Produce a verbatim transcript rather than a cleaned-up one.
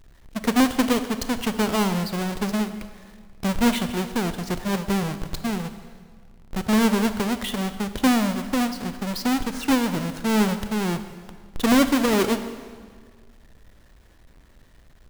He could not forget the touch of her arms around his neck, impatiently thought as it had been at the time. But now the recollection of her clinging defensive of him seemed to thrill him through and through, to motivate it.